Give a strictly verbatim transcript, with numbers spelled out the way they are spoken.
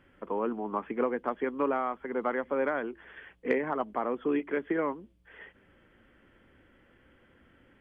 a todo el mundo. Así que lo que está haciendo la secretaria federal es, al amparo de su discreción,